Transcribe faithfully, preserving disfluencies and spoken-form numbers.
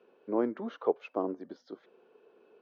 Neuen Duschkopf sparen Sie bis zu